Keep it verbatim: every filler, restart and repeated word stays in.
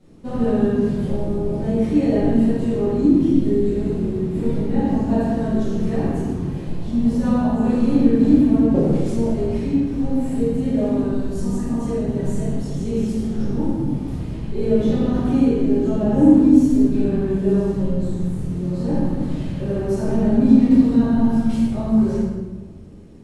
On a écrit à la manufacture en ligne de Fauquemert, en patronat de Stuttgart, qui nous a envoyé le livre qu'ils ont écrit pour fêter leur cent cinquantième anniversaire, puisqu'ils existent toujours. Et euh, j'ai remarqué dans la longue liste de leurs œuvres, euh, ça va à mille quatre-vingt-un angles.